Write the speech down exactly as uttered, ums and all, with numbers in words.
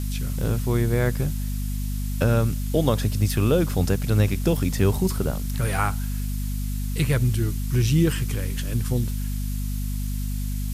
uh, voor je werken. Um, ondanks dat je het niet zo leuk vond, heb je dan denk ik toch iets heel goed gedaan. Nou ja, ik heb natuurlijk plezier gekregen. En ik vond